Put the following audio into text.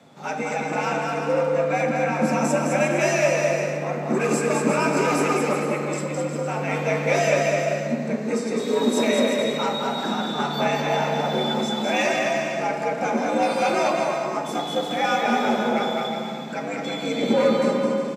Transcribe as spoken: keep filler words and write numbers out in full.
आगे अपराध में बैठकर आप शासन करेंगे और पुलिस को अपराधियों से किसी को सजा नहीं देंगे तो निश्चित रूप से आपका खाना पैदा आपका विकास है करता हुआ बनो हम सबसे तैयार हैं कमेटी की रिपोर्ट